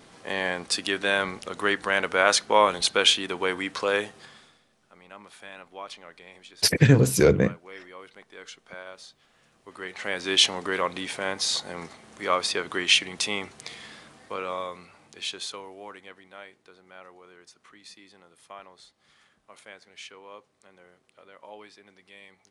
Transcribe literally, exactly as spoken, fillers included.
and to give them a great brand of basketball, and especially the way we play. I mean, I'm a fan of watching our games. Just the right way. We always make the extra pass. We're great in transition. We're great on defense, and we obviously have a great shooting team. But um, it's just so rewarding every night. Doesn't matter whether it's the preseason or the finals. Our fans are going to show up, and they're they're always into the game.